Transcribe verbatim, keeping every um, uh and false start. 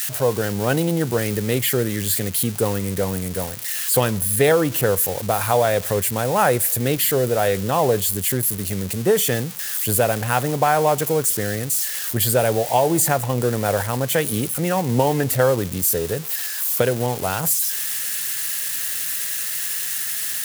program running in your brain to make sure that you're just going to keep going and going and going. So I'm very careful about how I approach my life to make sure that I acknowledge the truth of the human condition, which is that I'm having a biological experience, which is that I will always have hunger no matter how much I eat. I mean, I'll momentarily be sated, but it won't last.